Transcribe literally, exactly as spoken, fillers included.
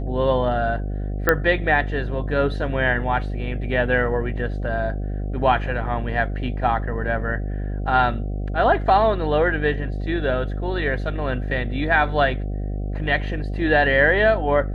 we'll uh, for big matches we'll go somewhere and watch the game together, or we just uh, we watch it at home. We have Peacock or whatever. Um, I like following the lower divisions too, though. It's cool that you're a Sunderland fan. Do you have like connections to that area, or